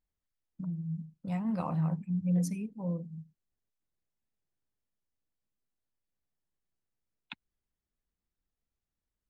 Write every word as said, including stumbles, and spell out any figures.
Ừ. Nhắn gọi hỏi thăm em xí thôi.